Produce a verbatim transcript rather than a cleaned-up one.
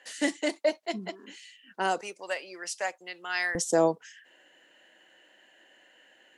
mm-hmm. uh, people that you respect and admire. So